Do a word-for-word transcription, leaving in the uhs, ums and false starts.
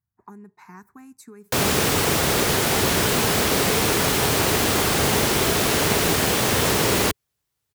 on the pathway to a...